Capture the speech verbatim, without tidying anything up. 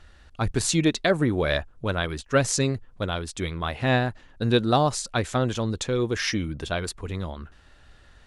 I pursued it everywhere, when I was dressing, when I was doing my hair, and at last I found it on the toe of a shoe that I was putting on.